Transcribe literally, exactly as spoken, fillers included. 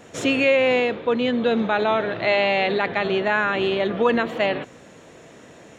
Sigue poniendo en valor eh, la calidad y el buen hacer.